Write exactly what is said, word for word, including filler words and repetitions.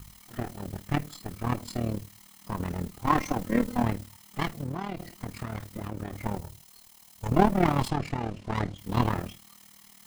the facts that not seen from an impartial viewpoint that might attract younger children. The movie also shows Dwight's lovers